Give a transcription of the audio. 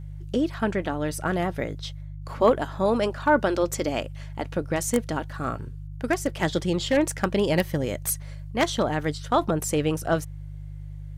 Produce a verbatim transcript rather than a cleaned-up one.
eight hundred dollars on average. Quote a home and car bundle today at Progressive dot com. Progressive Casualty Insurance Company and Affiliates. National average twelve-month savings of